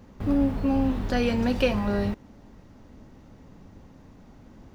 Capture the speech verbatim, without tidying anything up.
มึงมึงใจเย็นไม่เก่งเลย